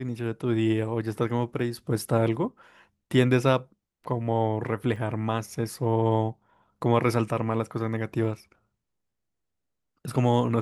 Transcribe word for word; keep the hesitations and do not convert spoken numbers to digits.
inicio de tu día o ya estás como predispuesta a algo, tiendes a como reflejar más eso, como resaltar más las cosas negativas. Es como, no